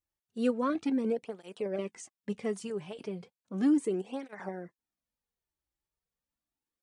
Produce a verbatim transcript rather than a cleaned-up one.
You want to manipulate your ex because you hated losing him or her.